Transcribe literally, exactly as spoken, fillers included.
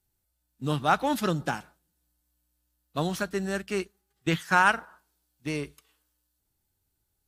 nos va a confrontar. Vamos a tener que dejar de